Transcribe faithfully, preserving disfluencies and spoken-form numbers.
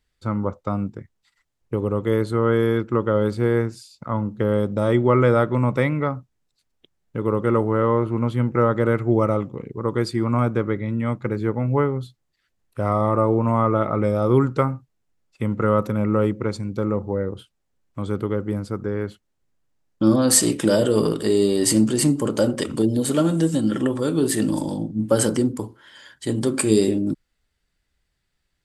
Usan bastante. Yo creo que eso es lo que a veces, aunque da igual la edad que uno tenga, yo creo que los juegos uno siempre va a querer jugar algo. Yo creo que si uno desde pequeño creció con juegos, ya ahora uno a la, a la edad adulta siempre va a tenerlo ahí presente en los juegos. No sé tú qué piensas de eso. No, sí, claro, eh, siempre es importante, pues no solamente tener los juegos, sino un pasatiempo. Siento que